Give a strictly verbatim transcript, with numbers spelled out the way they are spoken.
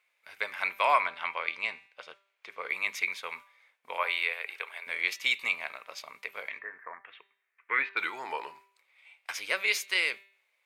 vem han var, men han var ingen, alltså det var ju ingenting som var i, i de här nöjestidningarna eller sånt. Det var ju inte en sån person. Vad visste du om honom? Alltså jag visste